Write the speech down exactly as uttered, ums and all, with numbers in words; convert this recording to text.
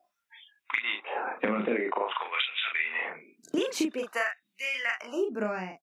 Quindi è una materia che conosco abbastanza bene. L'incipit del libro è: